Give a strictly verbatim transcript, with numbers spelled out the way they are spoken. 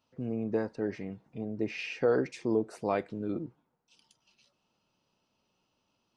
whitening detergent and the shirt looks like new.